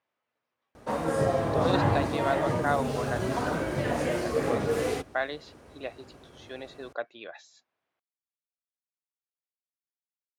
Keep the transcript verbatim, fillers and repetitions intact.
Todo está llevado a cabo por las distintas administraciones municipales y las instituciones educativas.